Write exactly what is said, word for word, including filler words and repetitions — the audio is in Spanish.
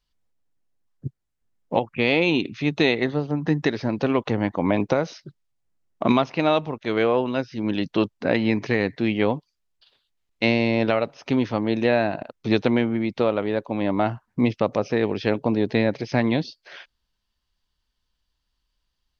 Ok, fíjate, es bastante interesante lo que me comentas, más que nada porque veo una similitud ahí entre tú y yo. Eh, la verdad es que mi familia, pues yo también viví toda la vida con mi mamá. Mis papás se divorciaron cuando yo tenía tres años